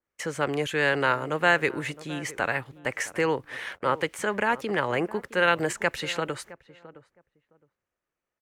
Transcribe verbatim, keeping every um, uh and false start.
se zaměřuje na nové využití starého textilu. No a teď se obrátím na Lenku, která dneska přišla do